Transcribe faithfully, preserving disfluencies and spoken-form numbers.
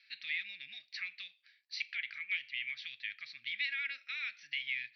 というものもちゃんとしっかり考えてみましょうというか、そのリベラルアーツでいう